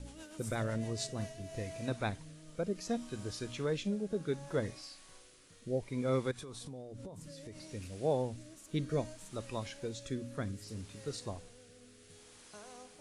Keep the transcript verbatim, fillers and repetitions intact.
The Baron was slightly taken aback, but accepted the situation with a good grace. Walking over to a small box fixed in the wall, he dropped Laploshka's two francs into the slot.